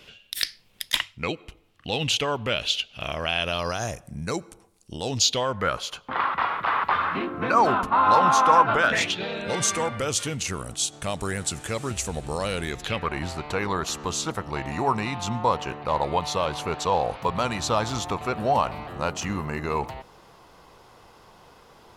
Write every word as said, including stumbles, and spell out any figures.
Nope. Lone Star Best. All right, all right. Nope. Lone Star Best. Nope. Lone Star Best. Lone Star Best Insurance. Comprehensive coverage from a variety of companies that tailor specifically to your needs and budget. Not a one-size-fits-all, but many sizes to fit one. That's you, amigo.